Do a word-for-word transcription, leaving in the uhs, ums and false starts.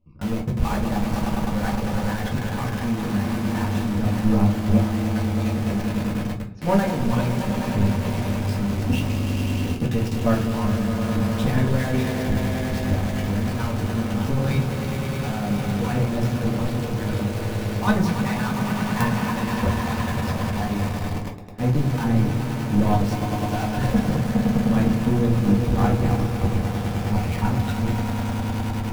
I make a podcast where I can actually talk to you and I can actually throughout the week. It's more like a wine which is starting on January. Now we're enjoying uh, writing this for August and a half. I think I lost uh, my doing the podcast.